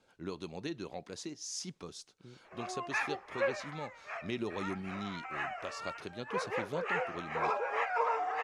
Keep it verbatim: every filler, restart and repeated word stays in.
leur demander de remplacer six postes. Donc ça peut se faire progressivement. Mais le Royaume-Uni euh, passera très bientôt. Ça fait vingt ans que le Royaume-Uni